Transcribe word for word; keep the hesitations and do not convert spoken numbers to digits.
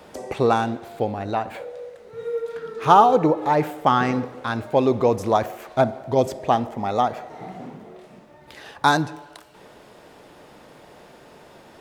plan for my life? How do I find and follow God's life, uh, God's plan for my life? And